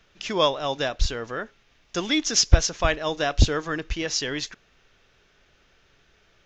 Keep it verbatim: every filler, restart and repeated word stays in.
Q L L D A P server deletes a specified L D A P server in a P S series.